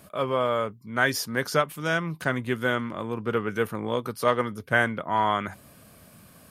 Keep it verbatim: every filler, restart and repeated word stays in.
of a nice mix up for them, kind of give them a little bit of a different look. It's all going to depend on